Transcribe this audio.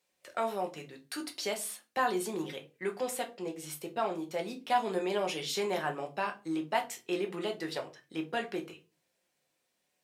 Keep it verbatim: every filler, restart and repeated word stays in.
Inventé de toutes pièces par les immigrés. Le concept n'existait pas en Italie car on ne mélangeait généralement pas les pâtes et les boulettes de viande, les polpette.